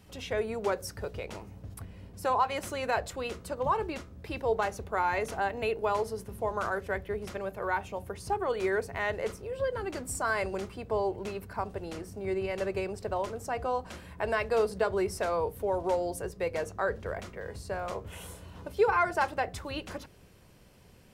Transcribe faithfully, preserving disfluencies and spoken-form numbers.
to show you what's cooking. So obviously that tweet took a lot of people by surprise. Uh, Nate Wells is the former art director. He's been with Irrational for several years, and it's usually not a good sign when people leave companies near the end of a game's development cycle, and that goes doubly so for roles as big as art director. So a few hours after that tweet,